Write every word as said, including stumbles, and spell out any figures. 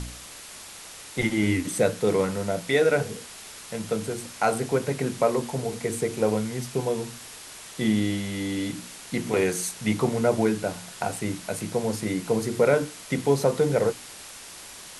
y se atoró en una piedra. Entonces, haz de cuenta que el palo como que se clavó en mi estómago y, y pues di como una vuelta, así, así como si, como si fuera el tipo salto en garrocha.